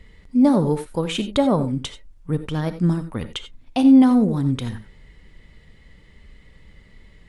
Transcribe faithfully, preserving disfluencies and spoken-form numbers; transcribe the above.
"No, of course you don't," replied Margaret, "and no wonder."